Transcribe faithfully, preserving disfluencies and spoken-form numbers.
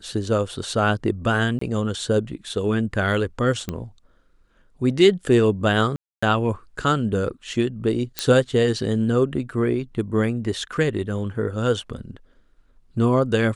of society binding on a subject so entirely personal, we did feel bound our conduct should be such as in no degree to bring discredit on her husband, nor therefore